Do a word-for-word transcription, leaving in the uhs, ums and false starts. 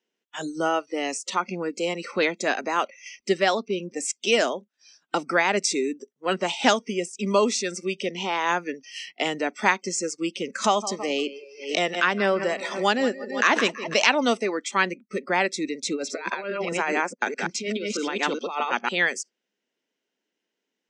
I love this. Talking with Danny Huerta about developing the skill of gratitude, one of the healthiest emotions we can have and, and uh, practices we can cultivate. And, and I know that one of the, I think, they, I don't know if they were trying to put gratitude into us, but one of the things I, I continuously like, I would applaud our parents